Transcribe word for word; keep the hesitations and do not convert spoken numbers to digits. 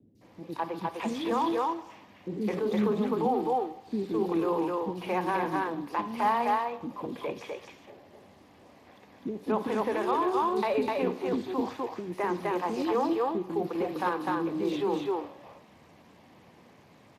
avec passion, et l'autre bon sur le terrain bataille complexe. Notre tolérance a été une source d'inspiration pour les femmes et les gens.